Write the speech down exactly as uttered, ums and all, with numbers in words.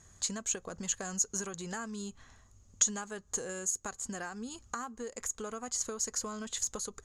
ci na przykład mieszkając z rodzinami, czy nawet z partnerami, aby eksplorować swoją seksualność w sposób